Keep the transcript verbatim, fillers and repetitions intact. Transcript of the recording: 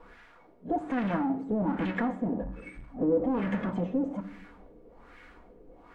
Постоянно, снова, перекосывая. Вот, и это потешился.